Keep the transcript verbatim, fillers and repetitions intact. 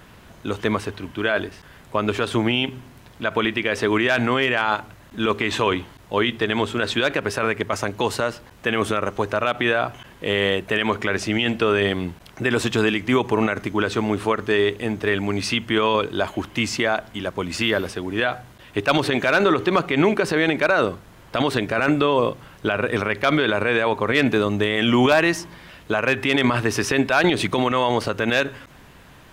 los temas estructurales. Cuando yo asumí, la política de seguridad no era lo que es hoy. Hoy tenemos una ciudad que, a pesar de que pasan cosas, tenemos una respuesta rápida, eh, tenemos esclarecimiento de, de los hechos delictivos por una articulación muy fuerte entre el municipio, la justicia y la policía, la seguridad. Estamos encarando los temas que nunca se habían encarado. Estamos encarando la, el recambio de la red de agua corriente, donde en lugares la red tiene más de sesenta años y cómo no vamos a tener